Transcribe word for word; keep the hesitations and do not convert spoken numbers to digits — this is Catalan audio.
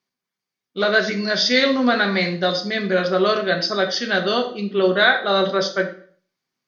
La designació i el nomenament dels membres de l'òrgan seleccionador inclourà la dels respectius